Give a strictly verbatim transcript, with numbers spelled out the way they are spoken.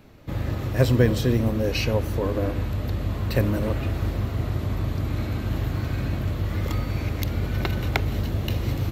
It hasn't been sitting on their shelf for about ten minutes.